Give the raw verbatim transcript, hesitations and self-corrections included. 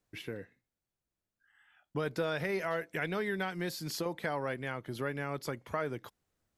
For sure. But uh, hey, our, I know you're not missing SoCal right now because right now it's like probably the